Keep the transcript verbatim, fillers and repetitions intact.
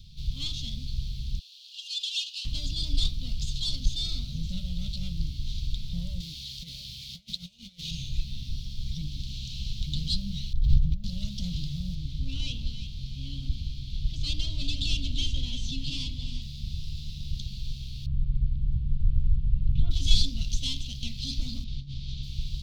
Often. Those little notebooks full of songs. We've got a lot of them home. At home, I think, produce them. I've got a lot of them home. Right. Yeah. Because I know when you came to visit us, you had composition books. That's what they're called.